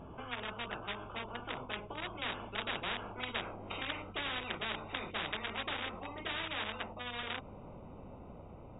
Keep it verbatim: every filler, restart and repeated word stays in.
ใช่แล้วพอแบบเขาผสมไปปุ๊บเนี่ยแล้วแบบว่ามีแบบเทสการหรือแบบสื่อสารกันยังเข้าใจมันพูดไม่ได้นะแบบเออ